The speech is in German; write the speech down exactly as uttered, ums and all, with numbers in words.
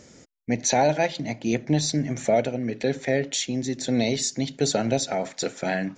Mit zahlreichen Ergebnissen im vorderen Mittelfeld schien sie zunächst nicht besonders aufzufallen.